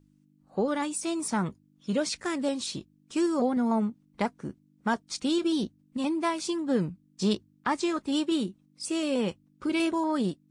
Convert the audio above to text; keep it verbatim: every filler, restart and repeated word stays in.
蓬莱仙山、広鹿電子、旧大野音、楽、マッチ ティーブイ、年代新聞、ジ、アジオ ティーブイ、西英、プレイボーイ、